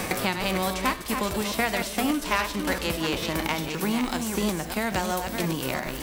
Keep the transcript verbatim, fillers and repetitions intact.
The campaign will attract people who share their same passion for aviation and dream of seeing the Caravelle in the air.